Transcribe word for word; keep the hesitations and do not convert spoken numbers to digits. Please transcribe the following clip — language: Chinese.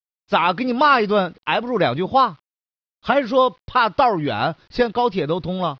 咋给你骂一顿挨不住两句话？还是说怕道远，现在高铁都通了，